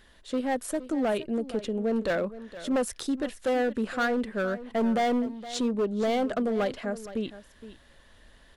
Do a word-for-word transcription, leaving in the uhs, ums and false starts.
She had set the light in the kitchen window. She must keep it fair behind her, and then she would land on the lighthouse beach.